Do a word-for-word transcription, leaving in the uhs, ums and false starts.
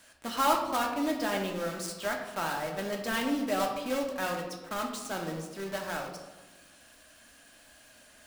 The hall clock in the dining room struck five, and the dining bell pealed out its prompt summons through the house.